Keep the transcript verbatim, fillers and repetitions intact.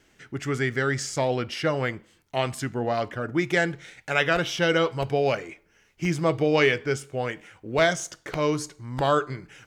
which was a very solid showing on Super Wildcard Weekend. And I got to shout out my boy. He's my boy at this point. West Coast Martin.